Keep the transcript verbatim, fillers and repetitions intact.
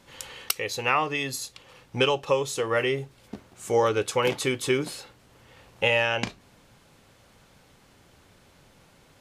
Okay, so now these middle posts are ready for the twenty-two tooth, and